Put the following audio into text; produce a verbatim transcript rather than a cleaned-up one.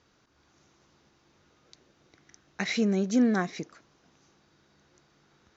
афина иди нафиг